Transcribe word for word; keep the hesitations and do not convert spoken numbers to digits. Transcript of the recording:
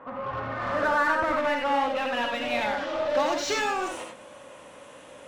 There's a lot of purple and gold coming up in here. Gold shoes.